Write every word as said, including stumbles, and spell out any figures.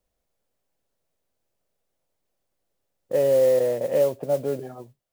É, é o treinador dela.